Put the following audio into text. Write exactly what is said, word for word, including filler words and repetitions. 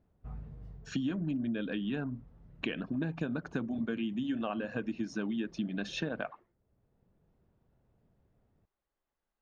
في يوم من الأيام، كان هناك مكتب بريدي على هذه الزاوية من الشارع.